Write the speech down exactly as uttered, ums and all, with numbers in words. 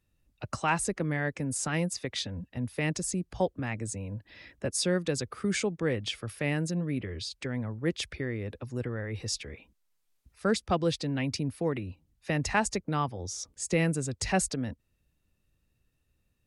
a classic American science fiction and fantasy pulp magazine that served as a crucial bridge for fans and readers during a rich period of literary history. First published in nineteen forty, Fantastic Novels stands as a testament